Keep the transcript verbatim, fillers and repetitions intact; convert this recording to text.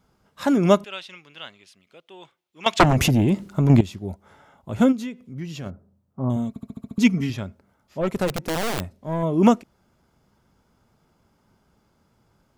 한 음악들 하시는 분들 아니겠습니까? 또 음악 전문 피디 한 분 계시고 어, 현직 뮤지션, 어, 현직 뮤지션 어, 이렇게 다 있기 때문에 어, 음악